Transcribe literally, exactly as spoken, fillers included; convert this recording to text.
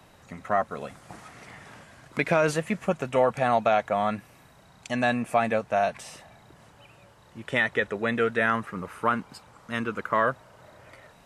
properly. Because if you put the door panel back on and then find out that you can't get the window down from the front end of the car,